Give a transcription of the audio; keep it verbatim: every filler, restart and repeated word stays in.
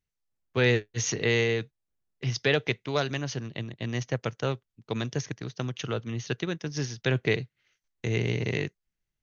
Pues eh, espero que tú, al menos en, en, en este apartado, comentas que te gusta mucho lo administrativo, entonces espero que eh,